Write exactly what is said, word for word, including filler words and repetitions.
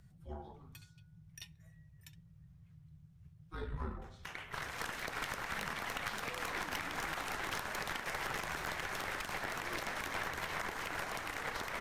for others. Thank you very much.